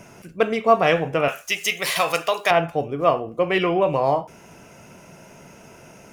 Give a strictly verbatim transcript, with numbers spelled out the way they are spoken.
มันมีความหมายของผมแต่แบบจริง ๆ แล้วมันต้องการผมหรือเปล่าผมก็ไม่รู้อะหมอ